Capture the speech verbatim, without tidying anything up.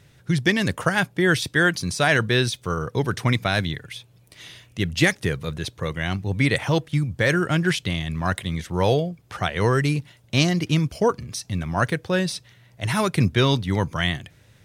who's been in the craft beer, spirits, and cider biz for over twenty-five years. The objective of this program will be to help you better understand marketing's role, priority, and importance in the marketplace and how it can build your brand.